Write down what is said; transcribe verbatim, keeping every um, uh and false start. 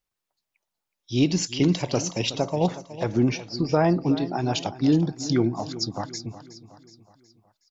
Jedes Kind hat das Recht darauf, erwünscht zu sein und in einer stabilen Beziehung aufzuwachsen.